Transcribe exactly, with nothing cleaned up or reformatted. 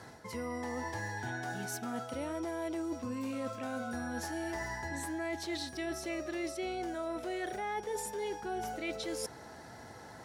Несмотря на любые прогнозы, значит, ждет всех друзей новый радостный год, встреча с